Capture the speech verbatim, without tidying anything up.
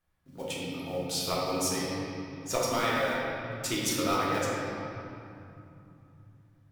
watching Hobbs for that one scene. So that's my uh, tease for that, I guess.